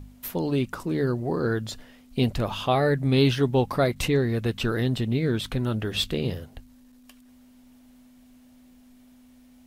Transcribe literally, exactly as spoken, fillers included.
fully clear words into hard, measurable criteria that your engineers can understand.